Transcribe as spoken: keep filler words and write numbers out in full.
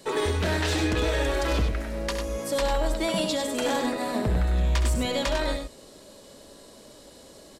So I was thinking just the other night, it's made it burn.